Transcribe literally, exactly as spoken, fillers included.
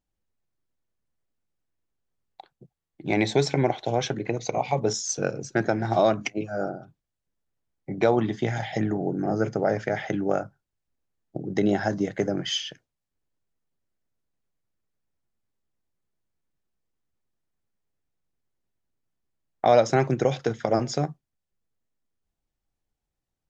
يعني سويسرا ما رحتهاش قبل كده بصراحة، بس آه، سمعت عنها اه ان هي الجو اللي فيها حلو والمناظر الطبيعية فيها حلوة، والدنيا هادية كده مش. اه لا، أصل انا كنت رحت فرنسا.